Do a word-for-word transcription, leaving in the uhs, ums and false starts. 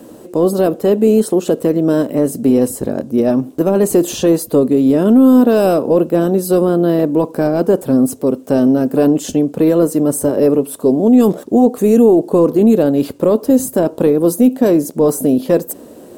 Pozdrav tebi i slušateljima S B S radija. dvadeset šestog januara organizovana je blokada transporta na graničnim prijelazima sa Europskom unijom u okviru koordiniranih protesta prevoznika iz Bosne i Hercegovine